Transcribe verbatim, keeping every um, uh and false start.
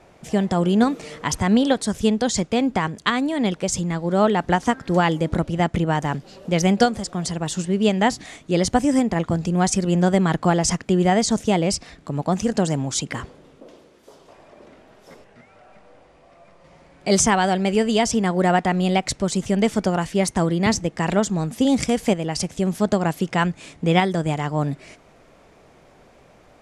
Taurino hasta mil ochocientos setenta, año en el que se inauguró la plaza actual de propiedad privada. Desde entonces conserva sus viviendas y el espacio central continúa sirviendo de marco a las actividades sociales como conciertos de música. El sábado al mediodía se inauguraba también la exposición de fotografías taurinas de Carlos Moncín, jefe de la sección fotográfica de Heraldo de Aragón.